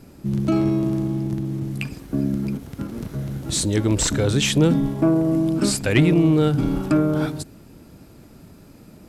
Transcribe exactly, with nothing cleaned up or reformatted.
Снегом сказочно, старинно